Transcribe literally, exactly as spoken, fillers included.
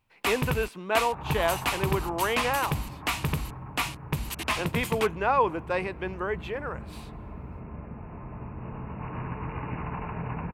into this metal chest, and it would ring out. And people would know that they had been very generous.